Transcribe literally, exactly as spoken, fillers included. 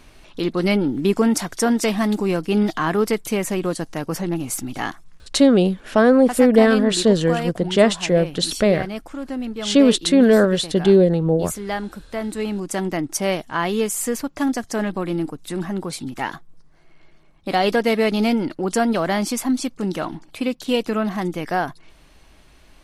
일부는 미군 작전 제한 구역인 아르오제트에서 이루어졌다고 설명했습니다. Toomey finally threw down her scissors with a gesture of despair. She was too nervous to do any more. 이슬람 극단주의 무장단체 아이에스 소탕 작전을 벌이는 곳 중 한 곳입니다. 라이더 대변인은 오전 열한 시 삼십 분경 튀르키에 들어온 한 대가